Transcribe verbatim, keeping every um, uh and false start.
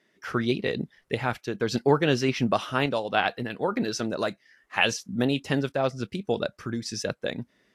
created. They have to, there's an organization behind all that, and an organism that like has many tens of thousands of people that produces that thing.